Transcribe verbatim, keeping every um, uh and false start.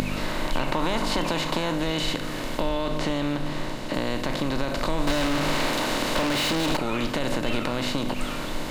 Powiedzcie coś kiedyś o tym e, takim dodatkowym pomyślniku, literce takiej pomyślniku.